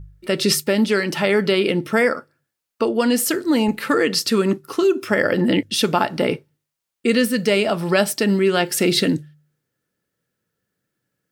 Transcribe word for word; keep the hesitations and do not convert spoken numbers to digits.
that you spend your entire day in prayer, but one is certainly encouraged to include prayer in the Shabbat day. It is a day of rest and relaxation.